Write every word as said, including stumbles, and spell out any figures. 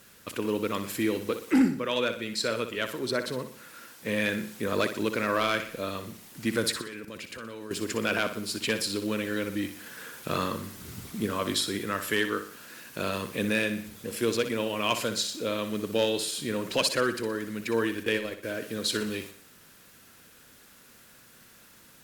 left a little bit on the field. But but all that being said, I thought the effort was excellent. And, you know, I like the look in our eye. Um, defense created a bunch of turnovers, which when that happens, the chances of winning are going to be, um, you know, obviously in our favor. Um, and then it feels like, you know, on offense, um, when the ball's, you know, in plus territory, the majority of the day like that, you know, certainly